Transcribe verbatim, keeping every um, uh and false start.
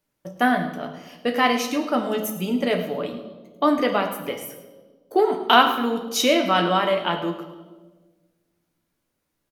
Importantă, pe care știu că mulți dintre voi o întrebați des. Cum aflu ce valoare aduc